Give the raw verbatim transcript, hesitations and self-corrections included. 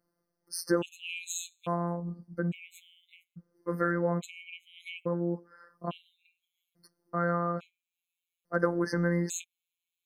Still, um, been a very long time, so, uh, I, uh, I don't wish him any